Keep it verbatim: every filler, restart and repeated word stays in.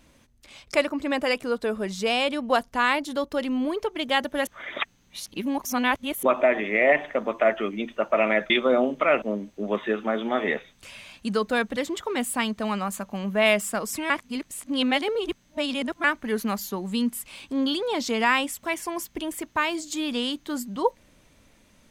Quero cumprimentar aqui o doutor Rogério. Boa tarde, doutor, e muito obrigada por essa... Boa tarde, Jéssica. Boa tarde, ouvintes da Paranapiva. É um prazer com vocês mais uma vez. E, doutor, para a gente começar, então, a nossa conversa, o senhor para os nossos ouvintes, em linhas gerais, quais são os principais direitos do